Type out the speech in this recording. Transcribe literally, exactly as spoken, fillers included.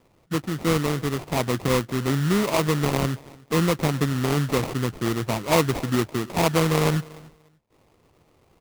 which is their name for this Cabba character. They knew other men in the company named Justin, a creator, thought, oh, this should be a cool Cabba name.